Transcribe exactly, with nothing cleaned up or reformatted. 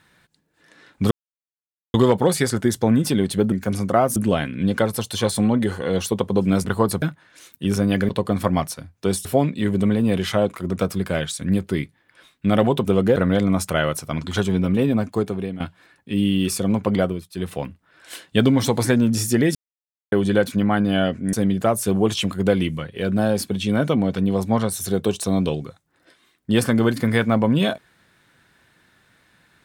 Другой вопрос, если ты исполнитель, и у тебя концентрация, дедлайн. Мне кажется, что сейчас у многих что-то подобное приходится из-за неограниченного тока информации. То есть фон и уведомления решают, когда ты отвлекаешься, не ты. На работу ДВГ прям реально настраиваться, там, отключать уведомления на какое-то время и все равно поглядывать в телефон. Я думаю, что последние десятилетия уделять внимание медитации больше, чем когда-либо. И одна из причин этому – это невозможность сосредоточиться надолго. Если говорить конкретно обо мне,